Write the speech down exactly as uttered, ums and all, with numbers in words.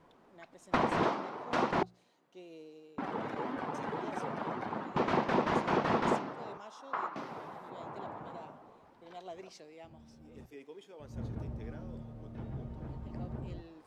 una presentación mejor, que el cinco de mayo de dos mil veinte la primera, primer ladrillo, digamos. ¿El fideicomiso de Avanzar ya está integrado? El, el